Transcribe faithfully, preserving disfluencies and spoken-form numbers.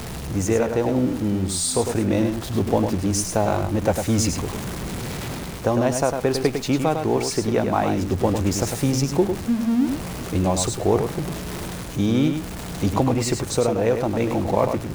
dizer até um, um sofrimento do ponto de vista metafísico. Então, nessa perspectiva, a dor seria mais do ponto de vista físico, uhum. em nosso corpo. E, e como disse o professor André, eu também concordo,